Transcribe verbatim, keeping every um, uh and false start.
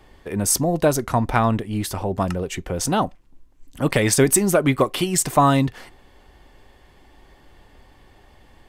in a small desert compound used to hold my military personnel. Okay, so it seems like we've got keys to find.